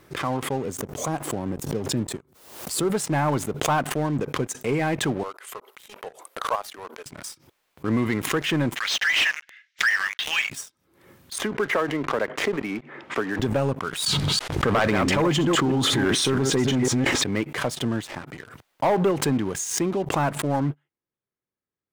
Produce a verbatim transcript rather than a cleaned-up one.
powerful as the platform it's built into. ServiceNow is the platform that puts A I to work for people across your business, removing friction and frustration for your employees, supercharging productivity for your developers, providing intelligent tools for your service agents to make customers happier, all built into a single platform